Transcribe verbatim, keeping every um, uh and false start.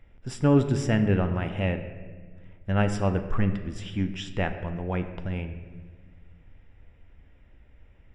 The snows descended on my head, and I saw the print of his huge step on the white plain.